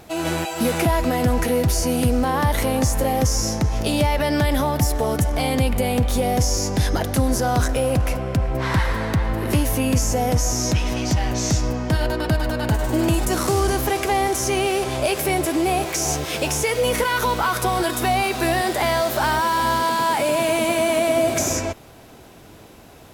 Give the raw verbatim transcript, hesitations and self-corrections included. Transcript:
Je kraakt mijn encryptie, maar geen stress. Jij bent mijn hotspot en ik denk yes. Maar toen zag ik wifi zes. Niet de goede frequentie, ik vind het niks. Ik zit niet graag op achthonderdtwee punt elf a.